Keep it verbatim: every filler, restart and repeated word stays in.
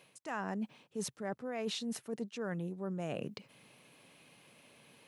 Done, his preparations for the journey were made.